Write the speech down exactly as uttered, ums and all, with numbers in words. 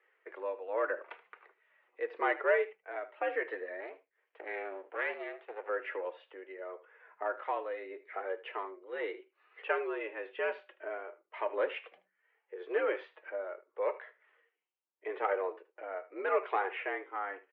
the global order. It's my great uh, pleasure today to bring into the virtual studio our colleague uh, Chung Lee. Chung Lee has just uh, published his newest uh, book entitled uh, Middle Class Shanghai,